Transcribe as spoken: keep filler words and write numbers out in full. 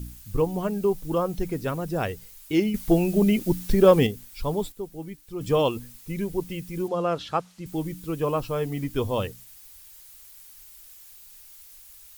ব্রহ্মাণ্ড পুরাণ থেকে জানা যায়, এই পঙ্গুনি উত্থিরমে সমস্ত পবিত্র জল তিরুপতি তিরুমালার সাতটি পবিত্র জলাশয়ে মিলিত হয়।